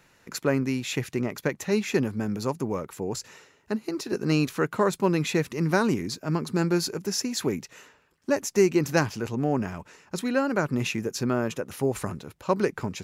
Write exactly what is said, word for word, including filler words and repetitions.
explained the shifting expectation of members of the workforce, and hinted at the need for a corresponding shift in values amongst members of the C-suite. Let's dig into that a little more now, as we learn about an issue that's emerged at the forefront of public consciousness